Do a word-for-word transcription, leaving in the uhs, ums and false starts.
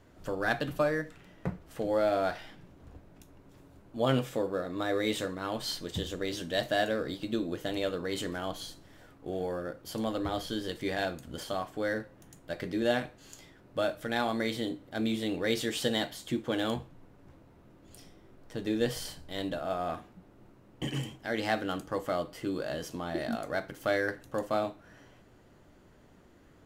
for rapid fire, for uh, one for my Razer mouse, which is a Razer Death Adder, or you can do it with any other Razer mouse or some other mouses if you have the software that could do that. But for now, I'm raising, I'm using Razer Synapse two point oh to do this, and uh, I already have it on profile two as my uh, rapid fire profile.